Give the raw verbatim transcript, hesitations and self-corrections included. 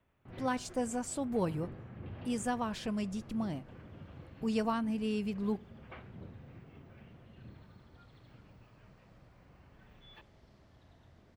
Плачте за собою і за вашими дітьми. У Євангелії від Луки